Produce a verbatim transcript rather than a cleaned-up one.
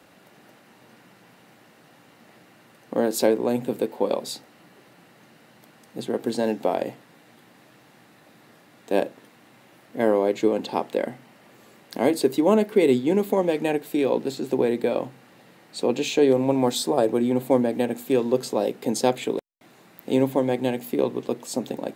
or sorry, the length of the coils is represented by that arrow I drew on top there. Alright, so if you want to create a uniform magnetic field, this is the way to go. So I'll just show you on one more slide what a uniform magnetic field looks like conceptually. A uniform magnetic field would look something like